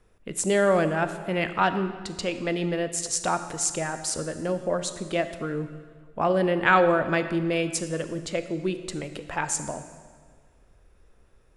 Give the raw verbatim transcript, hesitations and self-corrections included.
It's narrow enough, and it oughtn't to take many minutes to stop this gap so that no horse could get through, while in an hour it might be made so that it would take a week to make it passable.